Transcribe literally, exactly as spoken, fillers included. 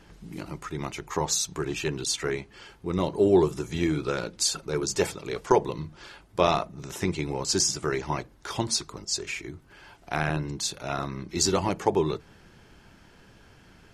you know, pretty much across British industry, were not all of the view that there was definitely a problem, but the thinking was this is a very high consequence issue, and um, is it a high probability?